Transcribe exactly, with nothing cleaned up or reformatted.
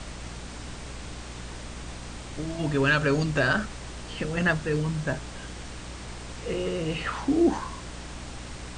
Uh, qué buena pregunta, ¿eh? Qué buena pregunta. Eh, uh,